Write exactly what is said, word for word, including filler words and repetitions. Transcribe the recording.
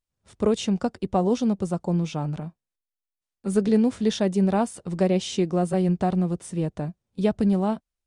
Впрочем, как и положено по закону жанра. Заглянув лишь один раз в горящие глаза янтарного цвета, я поняла,